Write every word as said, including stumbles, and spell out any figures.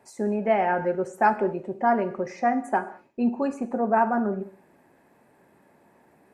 farsi un'idea dello stato di totale incoscienza in cui si trovavano gli